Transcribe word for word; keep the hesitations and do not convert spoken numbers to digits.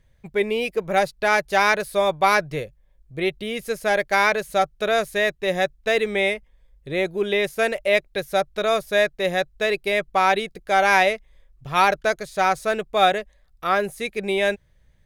कम्पनीक भ्रष्टाचारसँ बाध्य ब्रिटिश सरकार सत्रह सय तेहत्तरिमे रेगुलेशन एक्ट सत्रह सय तेहत्तरिकेँ पारित कराय भारतक शासनपर आंशिक नियन्त्रण